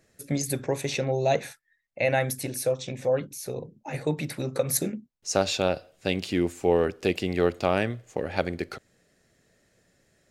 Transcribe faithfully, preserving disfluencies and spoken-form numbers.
miss the professional life, and I'm still searching for it. So I hope it will come soon. Sacha, thank you for taking your time, for having the